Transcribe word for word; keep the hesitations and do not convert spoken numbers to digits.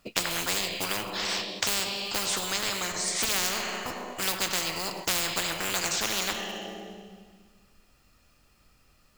eh, uno consume demasiado, lo que te digo, eh, por ejemplo, la gasolina.